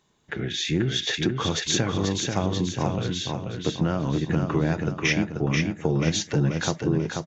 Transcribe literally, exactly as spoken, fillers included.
used to cost several thousand dollars, but now you can grab a cheap one for less than a couple of